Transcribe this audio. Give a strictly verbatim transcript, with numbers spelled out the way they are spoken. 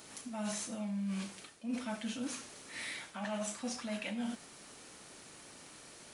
was ähm, unpraktisch ist. Aber das Cosplay generell